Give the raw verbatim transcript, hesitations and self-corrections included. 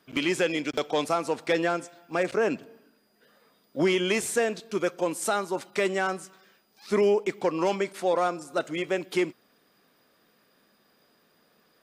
be listening to the concerns of Kenyans. My friend, we listened to the concerns of Kenyans through economic forums that we even came